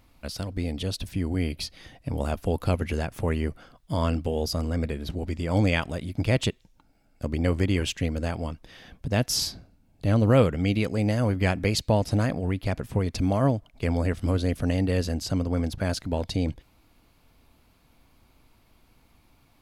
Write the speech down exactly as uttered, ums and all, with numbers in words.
That'll be in just a few weeks, and we'll have full coverage of that for you on Bulls Unlimited, as we'll be the only outlet you can catch it. There'll be no video stream of that one. But that's down the road. Immediately now, we've got baseball tonight. We'll recap it for you tomorrow. Again, we'll hear from Jose Fernandez and some of the women's basketball team.